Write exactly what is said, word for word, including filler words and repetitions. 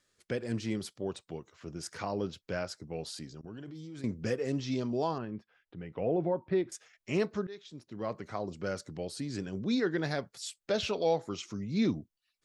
BetMGM Sportsbook for this college basketball season. We're going to be using BetMGM lines to make all of our picks and predictions throughout the college basketball season. And we are going to have special offers for you